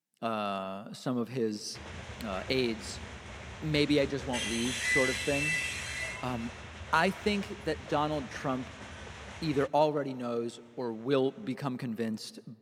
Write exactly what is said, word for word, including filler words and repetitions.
uh, some of his uh, aides, maybe I just won't leave sort of thing. Um, I think that Donald Trump either already knows or will become convinced